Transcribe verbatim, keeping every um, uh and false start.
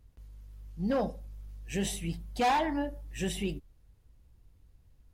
Non, je suis calme, je suis